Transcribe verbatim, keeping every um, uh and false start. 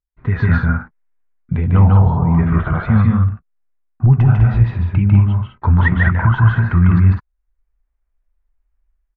tristeza, de enojo y de frustración, muchas veces sentimos como si las cosas estuvieran